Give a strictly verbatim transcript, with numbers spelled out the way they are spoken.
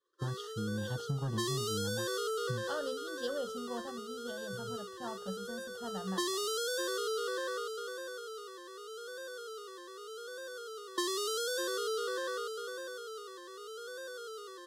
歌曲，你还听过林俊杰吗？嗯、哦，林俊杰我也听过，他们之前演唱会的票可是真是太难买了。